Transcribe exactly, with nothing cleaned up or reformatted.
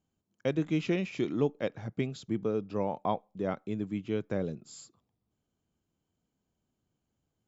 Education should look at helping people draw out their individual talents.